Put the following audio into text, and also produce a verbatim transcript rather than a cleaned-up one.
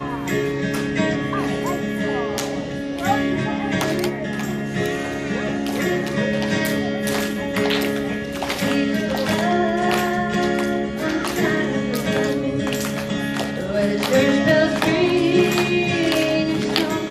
Church bells ring.